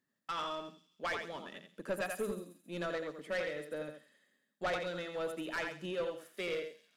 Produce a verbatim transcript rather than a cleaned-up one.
um, white woman, because that's who, you know, they were portrayed as. The white woman was the ideal fit